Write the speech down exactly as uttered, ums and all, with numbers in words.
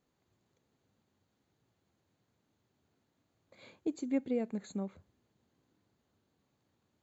и тебе приятных снов.